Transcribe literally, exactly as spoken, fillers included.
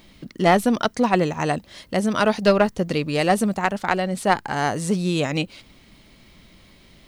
لازم أطلع للعلن، لازم أروح دورات تدريبية، لازم أتعرف على نساء زيي يعني.